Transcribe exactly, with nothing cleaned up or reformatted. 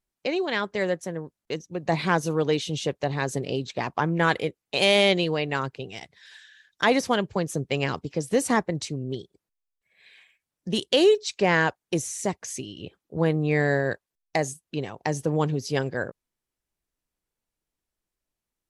anyone out there that's in a, it's, that has a relationship that has an age gap, I'm not in any way knocking it. I just want to point something out because this happened to me. The age gap is sexy when you're as, you know, as the one who's younger.